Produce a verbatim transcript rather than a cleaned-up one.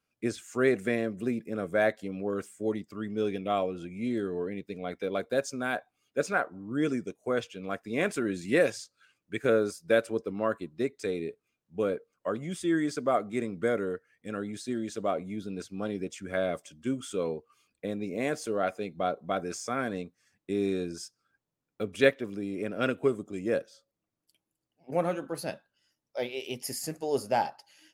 is Fred VanVleet in a vacuum worth forty-three million dollars a year or anything like that? Like, that's not that's not really the question. Like, the answer is yes, because that's what the market dictated. But are you serious about getting better? And are you serious about using this money that you have to do so? And the answer, I think, by, by this signing is objectively and unequivocally yes. one hundred percent. It's as simple as that.